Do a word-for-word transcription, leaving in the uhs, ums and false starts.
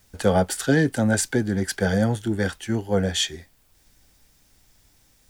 L'opérateur abstrait est un aspect de l'expérience d'ouverture relâchée.